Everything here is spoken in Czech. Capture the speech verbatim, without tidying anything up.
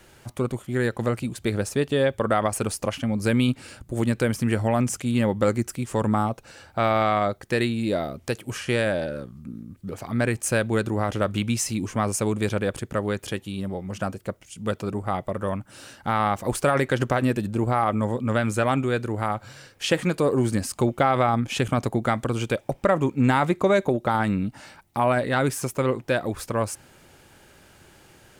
v tuto chvíli jako velký úspěch ve světě, prodává se do strašně moc zemí. Původně to je, myslím, že holandský nebo belgický formát, který teď už je byl v Americe, bude druhá řada B B C, už má za sebou dvě řady a připravuje třetí, nebo možná teďka bude to druhá, pardon. A v Austrálii každopádně je teď druhá, v Novém Zélandu je druhá. Všechno to různě zkoukávám, všechno na to koukám, protože to je opravdu návykové koukání, ale já bych se zastavil u té australské.